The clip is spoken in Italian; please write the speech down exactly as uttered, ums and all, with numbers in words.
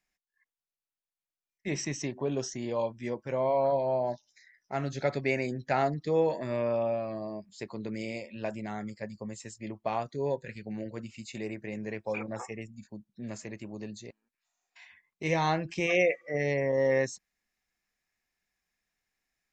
Sì, sì, sì, quello sì, ovvio, però hanno giocato bene intanto, eh, secondo me, la dinamica di come si è sviluppato, perché comunque è difficile riprendere poi una serie di fu- una serie T V del genere. E anche, eh,